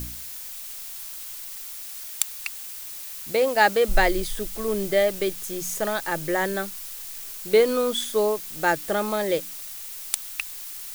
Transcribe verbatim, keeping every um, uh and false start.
Benga be bali suklunde beti sran ablana. Benun so batraman le.